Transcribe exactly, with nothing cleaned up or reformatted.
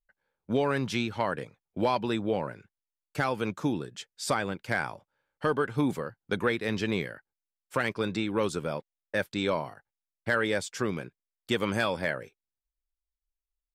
Warren G. Harding, Wobbly Warren. Calvin Coolidge, Silent Cal. Herbert Hoover, the Great Engineer. Franklin D. Roosevelt, F D R. Harry S. Truman, Give 'em Hell, Harry.